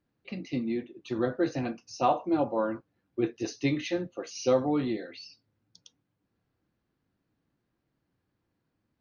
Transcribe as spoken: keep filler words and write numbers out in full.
continued to represent South Melbourne with distinction for several years.